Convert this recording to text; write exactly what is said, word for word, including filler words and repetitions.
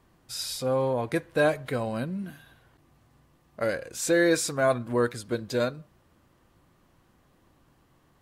So I'll get that going. Alright, serious amount of work has been done.